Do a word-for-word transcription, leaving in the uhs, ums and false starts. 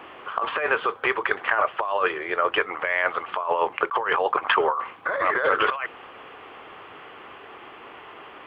I'm saying this so people can kind of follow you, you know, get in vans and follow the Corey Holcomb tour. Hey, um, that's like